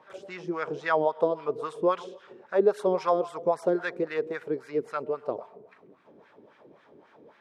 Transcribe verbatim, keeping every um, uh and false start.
prestígio é a região autónoma dos Açores, a Ilha de São Jorge, o concelho da Calheta e a freguesia de Santo Antão.